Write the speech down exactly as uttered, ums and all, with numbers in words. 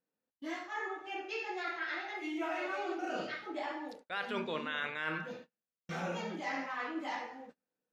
Lah kan mungkin iki kenyataane kan iya emang bener. Aku ndak anu. Kadung konangan. Kan ndak rayu ndak aku.